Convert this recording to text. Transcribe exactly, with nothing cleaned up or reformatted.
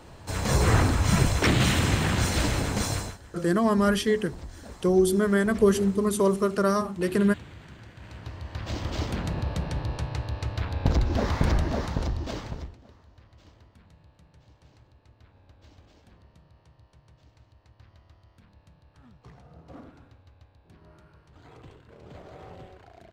करते हैं ना वो हमारी शीट, तो उसमें मैं ना क्वेश्चन तो मैं सॉल्व करता रहा, लेकिन मैं